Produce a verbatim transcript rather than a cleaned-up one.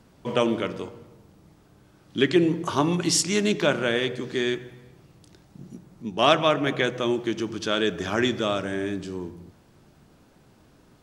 lockdown कर दो, लेकिन हम इसलिए नहीं कर रहे क्योंकि बार बार मैं कहता हूं कि जो बेचारे दिहाड़ीदार हैं, जो